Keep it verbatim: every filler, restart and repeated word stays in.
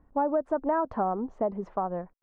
"Why, what's up now, Tom?" said his father.